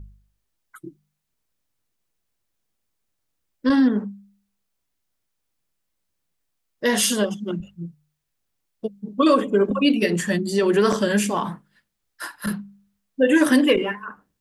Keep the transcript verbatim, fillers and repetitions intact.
嗯，哎，是的，是的，是的，我有学过一点拳击，我觉得很爽，对，就是很解压。